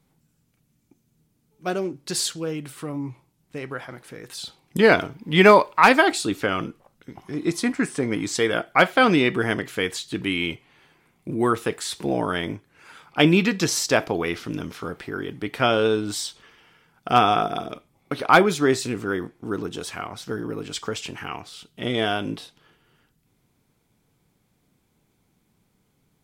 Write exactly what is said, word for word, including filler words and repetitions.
I don't dissuade from the Abrahamic faiths. Yeah. You know, I've actually found, it's interesting that you say that. I've found the Abrahamic faiths to be worth exploring. I needed to step away from them for a period because uh, like I was raised in a very religious house, very religious Christian house. And